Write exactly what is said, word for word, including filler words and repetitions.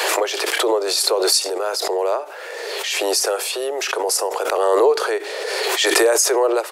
Moi j'étais plutôt dans des histoires de cinéma à ce moment-là. Je finissais un film, je commençais à en préparer un autre et j'étais assez loin de la fin.